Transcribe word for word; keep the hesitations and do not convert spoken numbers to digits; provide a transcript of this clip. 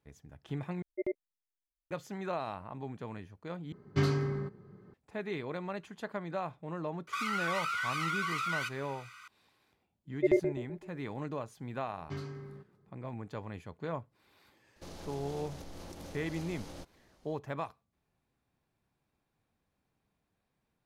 알겠습니다. 김학민 반갑습니다. 안부 문자 보내주셨고요. 이... 테디 오랜만에 출첵합니다. 오늘 너무 춥네요. 감기 조심하세요. 유지수님 테디 오늘도 왔습니다. 반가운 문자 보내주셨고요. 또 베이비님 오 대박